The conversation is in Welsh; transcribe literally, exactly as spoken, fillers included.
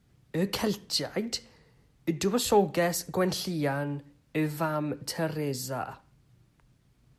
Y Celtiaid, y dywysoges gwenllian, y fam Teresa.